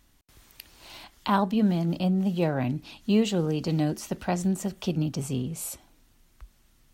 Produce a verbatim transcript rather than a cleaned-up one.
Albumin in the urine usually denotes the presence of kidney disease.